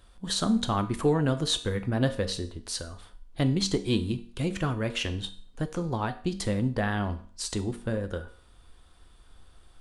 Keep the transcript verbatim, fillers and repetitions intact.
was some time before another spirit manifested itself, and Mister E gave directions that the light be turned down still further.